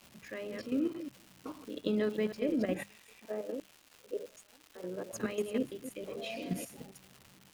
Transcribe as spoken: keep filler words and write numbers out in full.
Trying the innovated by sixty-five, it's maximizing its efficiency.